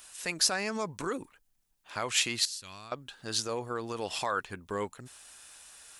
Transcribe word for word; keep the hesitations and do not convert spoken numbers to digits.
thinks I am a brute." How she sobbed as though her little heart had broken.